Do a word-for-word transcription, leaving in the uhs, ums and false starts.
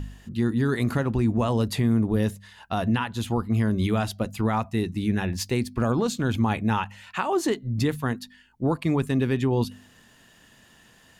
You're you're incredibly well attuned with uh, not just working here in the U S, but throughout the, the United States, but our listeners might not. How is it different working with individuals